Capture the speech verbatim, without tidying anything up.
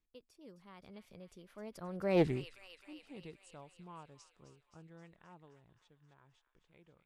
It too had an affinity for its own gravy, and hid itself modestly under an avalanche of mashed potatoes.